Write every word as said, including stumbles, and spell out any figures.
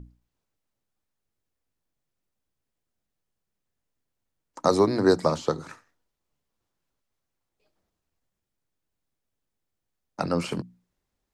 اظن بيطلع الشجر. انا مش